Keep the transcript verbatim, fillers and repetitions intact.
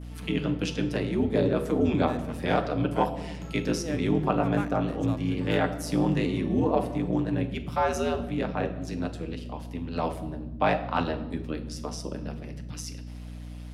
Frieren bestimmter E U-Gelder für Ungarn verfährt. Am Mittwoch geht es im E U-Parlament dann um die Reaktion der E U auf die hohen Energiepreise. Wir halten Sie natürlich auf dem Laufenden, bei allem übrigens, was so in der Welt passiert.